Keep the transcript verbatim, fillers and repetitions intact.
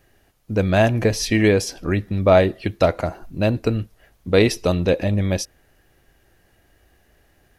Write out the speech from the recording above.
The manga series written by Yutaka Nenton based on the anime series.